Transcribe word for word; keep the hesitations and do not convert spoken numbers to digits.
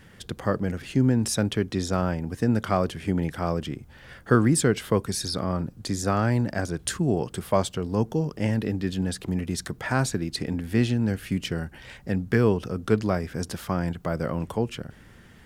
Department of Human-Centered Design within the College of Human Ecology. Her research focuses on design as a tool to foster local and indigenous communities' capacity to envision their future and build a good life as defined by their own culture.